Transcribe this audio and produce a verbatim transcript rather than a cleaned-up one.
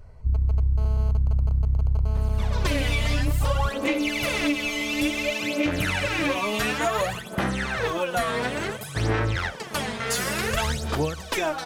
What got